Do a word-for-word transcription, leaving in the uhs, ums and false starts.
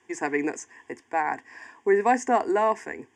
he's having, that's it's bad. Whereas if I start laughing,